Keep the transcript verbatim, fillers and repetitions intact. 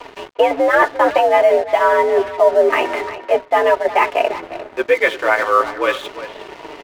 is not something that is done overnight. It's done over decades. The biggest driver was